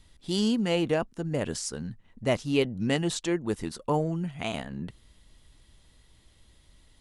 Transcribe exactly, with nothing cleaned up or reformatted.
He made up the medicine that he administered with his own hand.